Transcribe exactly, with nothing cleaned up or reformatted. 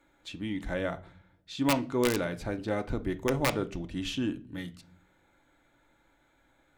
启明与凯雅希望各位来参加特别规划的主题是每